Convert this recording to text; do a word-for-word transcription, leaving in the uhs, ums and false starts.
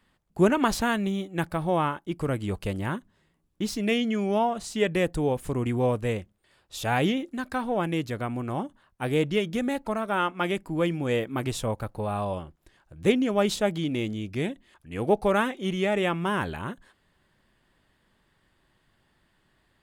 Kuona macani na kahũa ikũragio Kenya, ici nĩ inyuo ciendetwo bũrũri wothe. Cai na kahũa nĩ njega mũno, agendi aingĩ mekoraga magĩkua imwe magĩcoka kwao. Thĩinĩ wa icagi-inĩ nyingĩ, nĩ ũgũkora iria rĩa Mala